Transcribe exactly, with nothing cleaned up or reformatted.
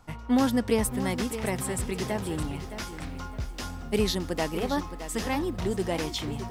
Можно приостановить процесс приготовления. Режим подогрева сохранит блюда горячими.